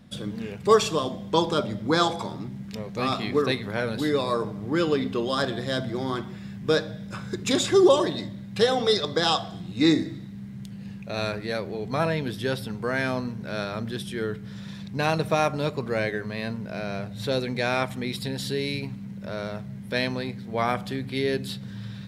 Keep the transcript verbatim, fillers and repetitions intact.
Yeah. First of all, both of you, welcome. Oh, thank you. Uh, thank you for having us. We are really delighted to have you on. But just who are you? Tell me about you. Uh, yeah, well, my name is Justin Brown. Uh, I'm just your nine to five knuckle dragger, man. Uh, Southern guy from East Tennessee. Uh, family, wife, two kids.